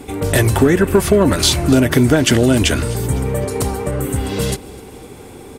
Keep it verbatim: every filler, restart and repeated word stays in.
and greater performance than a conventional engine.